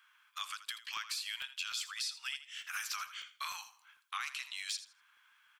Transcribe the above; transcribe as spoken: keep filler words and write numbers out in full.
of a duplex unit just recently, and I thought, oh, I can use